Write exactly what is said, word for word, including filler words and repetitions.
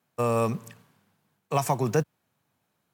la facultăți